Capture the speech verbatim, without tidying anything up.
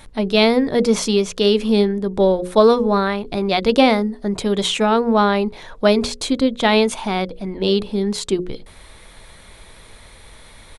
Again Odysseus gave him the bowl full of wine, and yet again, until the strong wine went to the giant's head and made him stupid.